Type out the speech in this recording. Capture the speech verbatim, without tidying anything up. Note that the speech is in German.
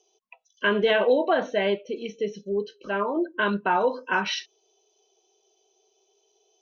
An der Oberseite ist es rotbraun, am Bauch asch.